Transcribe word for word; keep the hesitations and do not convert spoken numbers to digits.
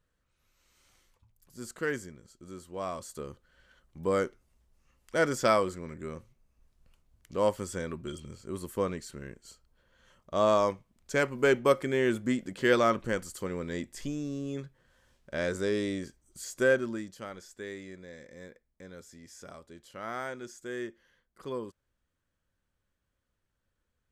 It's just craziness. It's just wild stuff. But that is how it's going to go. The offense handled business. It was a fun experience. Um, Tampa Bay Buccaneers beat the Carolina Panthers twenty-one to eighteen as they steadily trying to stay in that N F C South. They're trying to stay close.